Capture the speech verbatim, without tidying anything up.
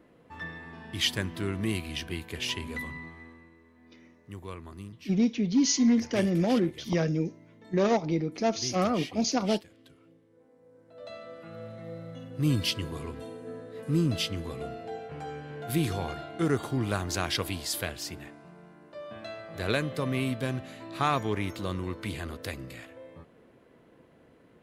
Istentől mégis békessége van. Nyugalma nincs. Il étudie simultanément le piano, l'orgue et le clavecin au conservatoire. Nincs nyugalom, nincs nyugalom. Vihar, örök hullámzás a víz felszíne. De lent a mélyben háborítlanul pihen a tenger.